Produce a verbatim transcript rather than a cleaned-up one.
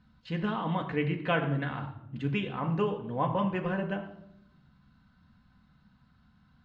ᱪᱮᱫᱟᱜ ᱟᱢᱟᱜ credit card ᱢᱮᱱᱟᱜᱼᱟ ᱡᱩᱫᱤ ᱟᱢ ᱫᱚ ᱱᱚᱣᱟ ᱵᱟᱢ ᱵᱮᱵᱚᱦᱟᱨ ᱮᱫᱟ ?